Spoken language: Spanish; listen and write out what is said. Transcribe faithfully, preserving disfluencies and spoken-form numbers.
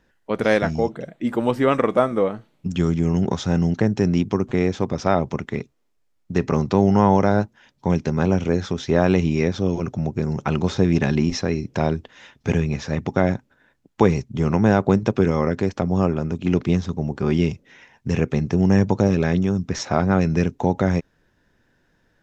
otra de la Sí. coca. ¿Y cómo se iban rotando? ¿Ah? Yo, yo, nu- o sea, nunca entendí por qué eso pasaba, porque de pronto uno ahora con el tema de las redes sociales y eso, bueno, como que un- algo se viraliza y tal, pero en esa época, pues yo no me da cuenta, pero ahora que estamos hablando aquí lo pienso, como que, oye, de repente en una época del año empezaban a vender coca